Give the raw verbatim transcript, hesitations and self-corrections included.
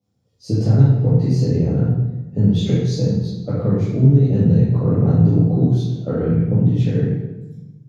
Satanic Ponticeriana, in the strict sense, occurs only in the Coromandel Coast around Pondicherry.